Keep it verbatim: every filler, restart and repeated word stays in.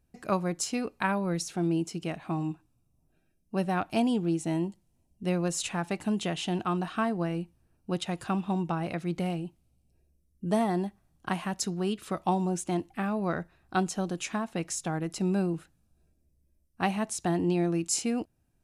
It took over two hours for me to get home. Without any reason, there was traffic congestion on the highway, which I come home by every day. Then, I had to wait for almost an hour until the traffic started to move. I had spent nearly two